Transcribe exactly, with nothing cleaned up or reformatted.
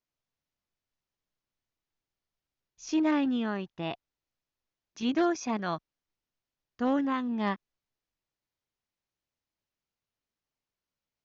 市内において、自動車の盗難が